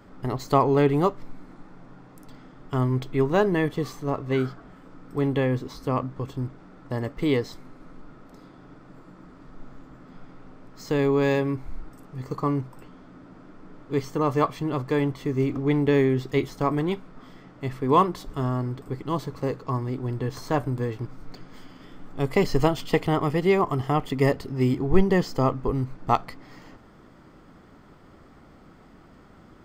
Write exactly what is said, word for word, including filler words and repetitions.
and it'll start loading up, and you'll then notice that the Windows Start button then appears. So um, we click on, we still have the option of going to the Windows eight Start menu if we want, and we can also click on the Windows seven version. Okay, so thanks for checking out my video on how to get the Windows Start button back